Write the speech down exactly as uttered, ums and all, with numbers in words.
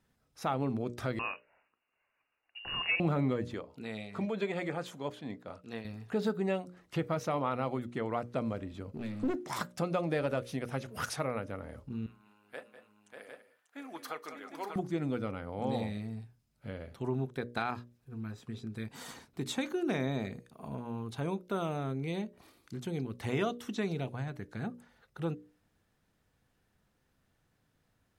싸움을 못하게 한 거죠. 네. 근본적인 해결할 수가 없으니까. 네. 그래서 그냥 개파 싸움 안 하고 육 개월 왔단 말이죠. 네. 근데 팍 전당대회가 닥치니까 다시 확 살아나잖아요. 음. 에? 에? 에? 이걸 어떡할 건데요? 도루묵되는 거잖아요. 네. 네. 도루묵됐다 이런 말씀이신데, 근데 최근에 어, 자유한국당의 일종의 뭐 대여 투쟁이라고 해야 될까요? 그런